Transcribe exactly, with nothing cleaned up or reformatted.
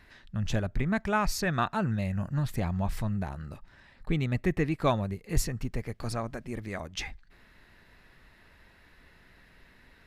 Non c'è la prima classe, ma almeno non stiamo affondando. Quindi mettetevi comodi e sentite che cosa ho da dirvi oggi.